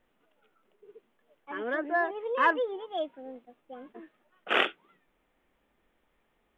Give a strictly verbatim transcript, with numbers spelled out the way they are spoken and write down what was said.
আমরা তো